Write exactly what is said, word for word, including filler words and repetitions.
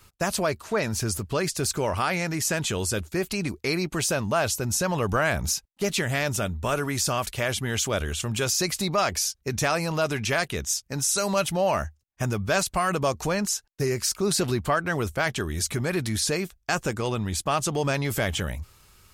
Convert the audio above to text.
That's why Quince is the place to score high-end essentials at fifty to eighty percent less than similar brands. Get your hands on buttery soft cashmere sweaters from just sixty bucks, Italian leather jackets, and so much more. And the best part about Quince, they exclusively partner with factories committed to safe, ethical, and responsible manufacturing.